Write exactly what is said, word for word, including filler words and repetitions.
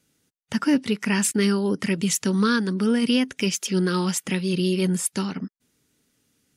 Такое прекрасное утро без тумана было редкостью на острове Ривенсторм.